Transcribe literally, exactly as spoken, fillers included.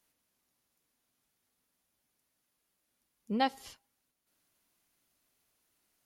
Neuf.